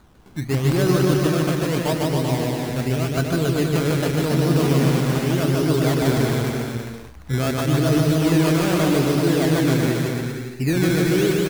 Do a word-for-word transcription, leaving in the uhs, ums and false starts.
Ini